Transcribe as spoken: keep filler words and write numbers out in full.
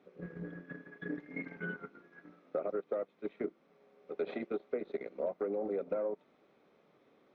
The hunter starts to shoot, but the sheep is facing him, offering only a narrow